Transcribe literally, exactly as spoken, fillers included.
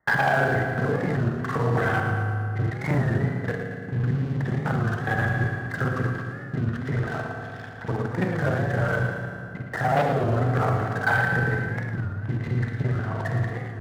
as the in the program intended that we need to understand and interpret these signals. So what this does is it tells the one process to activate these signals.